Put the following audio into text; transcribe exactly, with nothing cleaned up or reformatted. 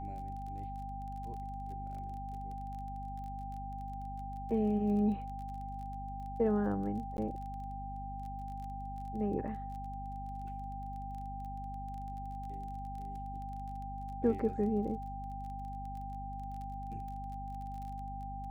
extremadamente negro o extremadamente gordo. Eh, extremadamente negra. Ok, ok. ¿Tú qué prefieres?